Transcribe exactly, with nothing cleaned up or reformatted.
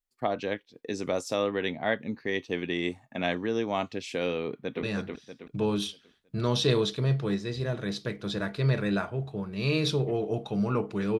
project is about celebrating art and creativity, and I really want to show that the, Vea, the, the, the, vos, no sé, vos qué me puedes decir al respecto. ¿Será que me relajo con eso o, o cómo lo puedo